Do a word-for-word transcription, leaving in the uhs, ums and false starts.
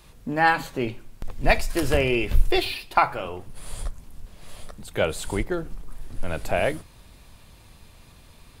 Nasty. Next is a fish taco. It's got a squeaker and a tag.